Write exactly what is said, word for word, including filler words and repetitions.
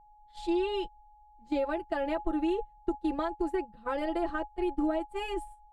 शी! जेवण करण्यापूर्वी तू किमान तुझे घाणेरडे हात तरी धुवायचेस.